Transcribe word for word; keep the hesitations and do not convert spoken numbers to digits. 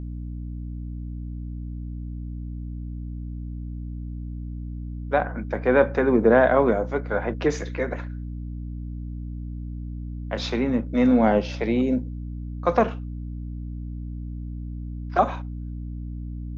لا انت كده بتلوي دراع قوي على فكرة، هيتكسر كده. عشرين اتنين وعشرين، قطر. صح.